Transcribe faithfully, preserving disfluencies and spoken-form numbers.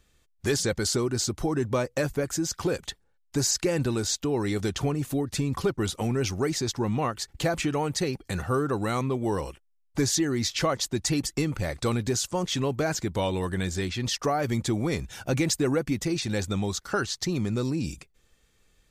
This episode is supported by F X's Clipped, the scandalous story of the twenty fourteen Clippers owner's racist remarks captured on tape and heard around the world. The series charts the tape's impact on a dysfunctional basketball organization striving to win against their reputation as the most cursed team in the league.